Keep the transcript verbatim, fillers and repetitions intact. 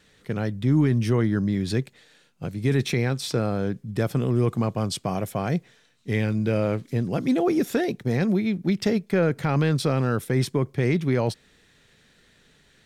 And I do enjoy your music. Uh, if you get a chance, uh, definitely look them up on Spotify. And uh, and let me know what you think, man. We, we take uh, comments on our Facebook page. We also